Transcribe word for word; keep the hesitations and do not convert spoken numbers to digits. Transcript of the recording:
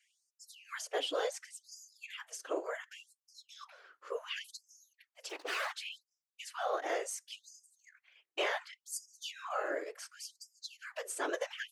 more specialized because you have this cohort of people who have to learn the technology as well as and some are exclusive to the dealer, but some of them have